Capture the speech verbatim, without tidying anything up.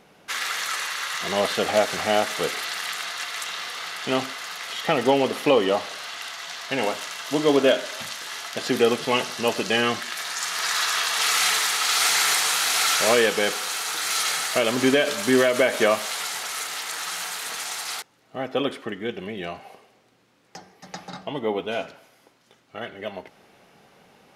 I know I said half and half, but you know, just kind of going with the flow, y'all. Anyway, we'll go with that. Let's see what that looks like. Melt it down. Oh yeah, babe. All right, let me do that. Be right back, y'all. All right, that looks pretty good to me, y'all. I'm gonna go with that. All right, I got my